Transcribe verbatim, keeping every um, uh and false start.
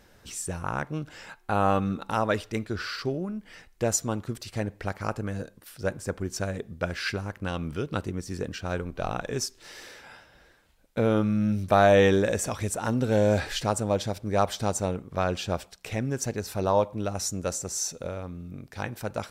sagen, ähm, aber ich denke schon, dass man künftig keine Plakate mehr seitens der Polizei beschlagnahmen wird, nachdem jetzt diese Entscheidung da ist. Ähm, weil es auch jetzt andere Staatsanwaltschaften gab. Staatsanwaltschaft Chemnitz hat jetzt verlauten lassen, dass das ähm, kein Verdacht